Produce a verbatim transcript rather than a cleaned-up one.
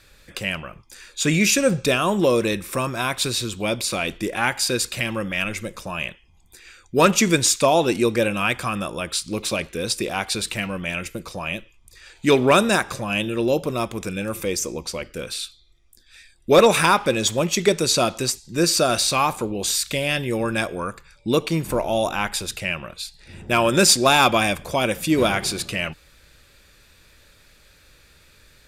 camera. So you should have downloaded from Axis's website the Axis Camera Management Client. Once you've installed it, you'll get an icon that looks, looks like this, the Axis Camera Management Client. You'll run that client, it'll open up with an interface that looks like this. What'll happen is once you get this up, this, this uh, software will scan your network looking for all Axis cameras. Now in this lab, I have quite a few Axis cameras.